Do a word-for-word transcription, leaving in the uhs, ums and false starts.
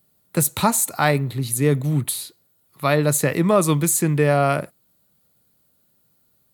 das passt eigentlich sehr gut, weil das ja immer so ein bisschen der